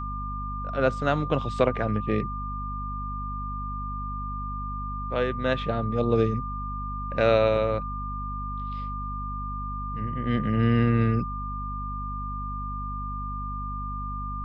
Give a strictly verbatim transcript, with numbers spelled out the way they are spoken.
بس انا ممكن اخسرك يا عم فين. طيب ماشي يا عم، يلا بينا. آه... م- م- م-